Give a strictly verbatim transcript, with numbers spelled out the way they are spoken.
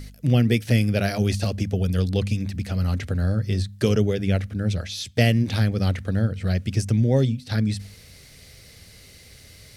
one big thing that I always tell people when they're looking to become an entrepreneur is go to where the entrepreneurs are. Spend time with entrepreneurs, right? Because the more you, time you